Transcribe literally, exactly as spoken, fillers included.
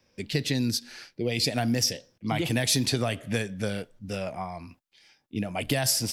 the kitchens, the way you say, and I miss it. My yeah. connection to like the, the, the, um, you know, my guests and